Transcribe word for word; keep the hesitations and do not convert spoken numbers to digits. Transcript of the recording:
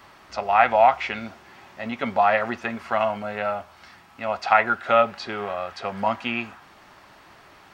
it's a live auction, and you can buy everything from a uh, you know a tiger cub to uh, to a monkey.